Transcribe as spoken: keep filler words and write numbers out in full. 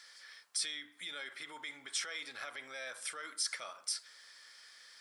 to, you know, people being betrayed and having their throats cut.